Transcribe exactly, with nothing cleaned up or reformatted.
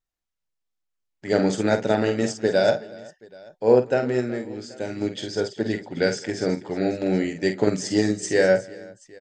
digamos, una trama inesperada. O también me gustan mucho esas películas que son como muy de conciencia,